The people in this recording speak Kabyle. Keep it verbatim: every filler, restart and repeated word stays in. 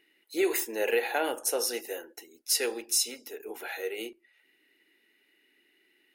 Yiwet n rriḥa d taẓidant yettawi-tt-id ubeḥri.